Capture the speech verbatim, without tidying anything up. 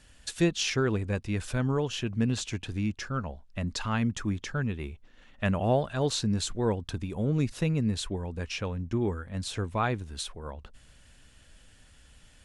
fits surely that the ephemeral should minister to the eternal, and time to eternity, and all else in this world to the only thing in this world that shall endure and survive this world.